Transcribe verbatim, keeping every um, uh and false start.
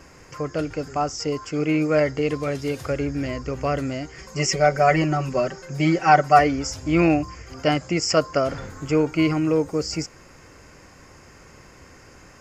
hotel के पास से चोरी हुआ है डेढ़ बजे करीब में दोपहर में, जिसका गाड़ी नंबर बी आर बाईस यूँ तैंतीस सत्तर, जो कि हम लोग को